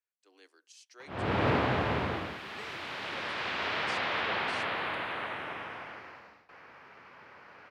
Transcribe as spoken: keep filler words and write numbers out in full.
delivered straight to